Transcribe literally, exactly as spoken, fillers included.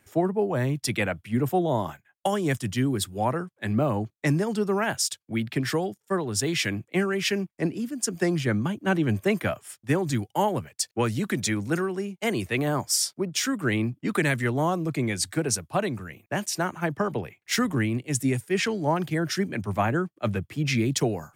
affordable way to get a beautiful lawn. All you have to do is water and mow, and they'll do the rest. Weed control, fertilization, aeration, and even some things you might not even think of. They'll do all of it, while you can do literally anything else. With TruGreen, you can have your lawn looking as good as a putting green. That's not hyperbole. TruGreen is the official lawn care treatment provider of the P G A Tour.